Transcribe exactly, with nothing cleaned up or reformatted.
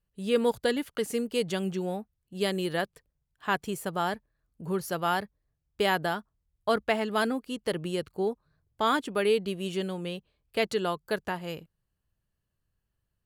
یہ مختلف قسم کے جنگجوؤں یعنی رتھ، ہاتھی سوار، گھڑ سوار، پیادہ اور پہلوانوں کی تربیت کو پانچ بڑے ڈویژنوں میں کیٹلاگ کرتا ہے۔